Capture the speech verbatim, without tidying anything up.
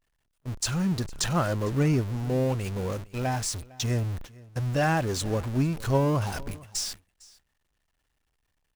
From time to time, a ray of morning or a glass of gin, and that is what we call happiness.